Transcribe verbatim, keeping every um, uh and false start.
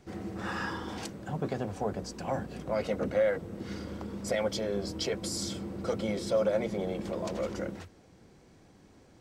I hope we get there before it gets dark. Oh, I came prepared. Sandwiches, chips, cookies, soda, anything you need for a long road trip.